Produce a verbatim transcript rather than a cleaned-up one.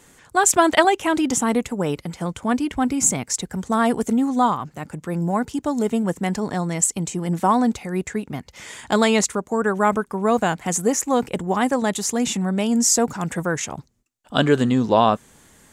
Last month, L A County decided to wait until twenty twenty-six to comply with a new law that could bring more people living with mental illness into involuntary treatment. LAist reporter Robert Garova has this look at why the legislation remains so controversial. Under the new law,